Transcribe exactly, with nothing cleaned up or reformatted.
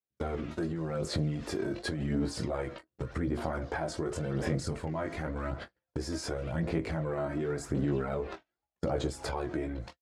um, the U R Ls you need to, to use, like the predefined passwords and everything. So for my camera, this is a nine K camera, here is the U R L. So I just type in